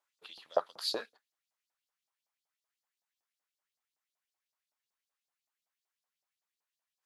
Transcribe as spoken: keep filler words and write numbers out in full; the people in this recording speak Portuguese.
o que, que vai acontecer?